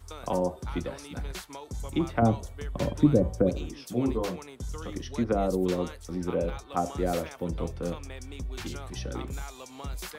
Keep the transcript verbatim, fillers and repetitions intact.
a Fidesznek. Így hát a Fidesz módon csak és kizárólag az izrael párti álláspontot képviseli.